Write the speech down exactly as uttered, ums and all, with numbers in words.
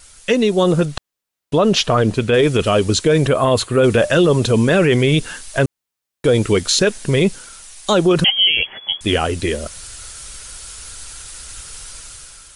Anyone had lunchtime today that I was going to ask Rhoda Ellam to marry me and going to accept me, I would have the idea.